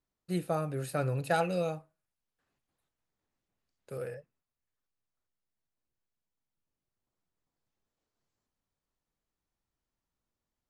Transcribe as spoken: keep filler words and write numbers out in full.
地方，比如像农家乐，对，